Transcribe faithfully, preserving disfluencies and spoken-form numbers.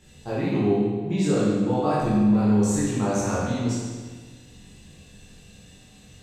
اینو میذاریم بابت مناسک مذهبی مثل